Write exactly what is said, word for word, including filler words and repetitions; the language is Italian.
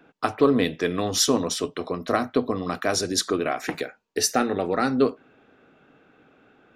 Attualmente non sono sotto contratto con una casa discografica e stanno lavorando